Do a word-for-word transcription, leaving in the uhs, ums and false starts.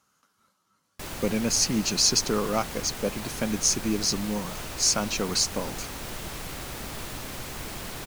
But in a siege of Sister Urraca's better defended city of Zamora, Sancho was stalled.